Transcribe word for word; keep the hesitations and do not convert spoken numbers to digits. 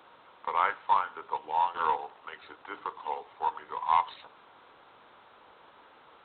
but I find that the long arrow makes it difficult for me to option.